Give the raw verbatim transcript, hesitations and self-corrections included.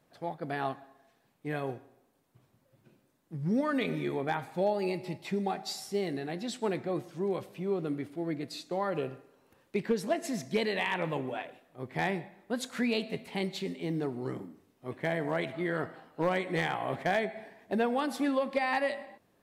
talk about, you know, warning you about falling into too much sin. And I just want to go through a few of them before we get started, because let's just get it out of the way, okay? Let's create the tension in the room, okay? Right here, right now, okay? And then once we look at it,